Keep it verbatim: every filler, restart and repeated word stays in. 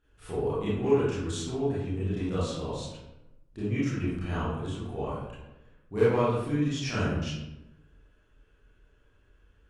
For in order to restore the humidity thus lost, the nutritive power is required, whereby the food is changed